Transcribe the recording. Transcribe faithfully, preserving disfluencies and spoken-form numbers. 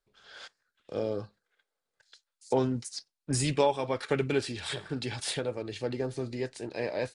Äh, und sie braucht aber Credibility. Und die hat sie halt einfach nicht, weil die ganzen Leute, die jetzt in A I